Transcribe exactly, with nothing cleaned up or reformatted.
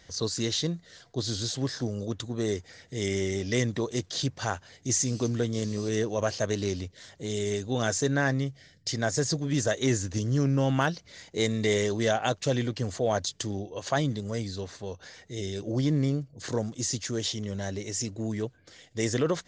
Association kusizwisa ubuhlungu ukuthi kube eh lento ekhipha isinkwe emlonyeni wabahlabeleli eh kungasenani thina sesikubiza as the new normal, and uh, we are actually looking forward to finding ways of uh, winning from a situation yonale esikuyo. There is a lot of